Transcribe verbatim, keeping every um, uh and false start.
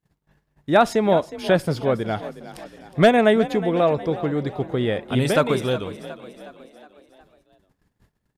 Ja sam imao šesnaest godina. Mene na YouTube gledalo toliko ljudi koliko je. A nisi tako izgledao?